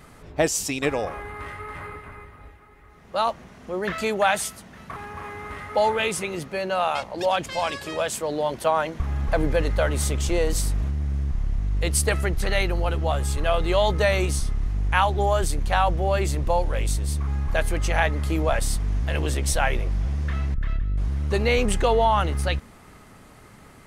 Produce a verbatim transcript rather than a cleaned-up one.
has seen it all. Well, we're in Key West. Bull racing has been uh, a large part of Key West for a long time, every bit of thirty-six years. It's different today than what it was. You know, the old days, outlaws and cowboys and boat races. That's what you had in Key West, and it was exciting. The names go on. It's like